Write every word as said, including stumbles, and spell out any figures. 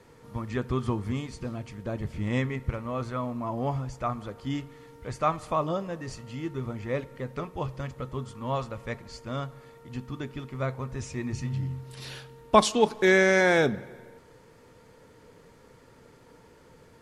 Bom dia a todos os ouvintes da Natividade F M. Para nós é uma honra estarmos aqui, para estarmos falando, né, desse dia do Evangelho, que é tão importante para todos nós, da fé cristã, e de tudo aquilo que vai acontecer nesse dia. Pastor, é...